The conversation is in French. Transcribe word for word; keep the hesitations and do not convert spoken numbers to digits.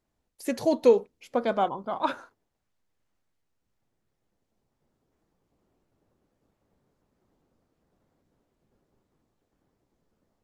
C'est trop tôt. Je suis pas capable encore.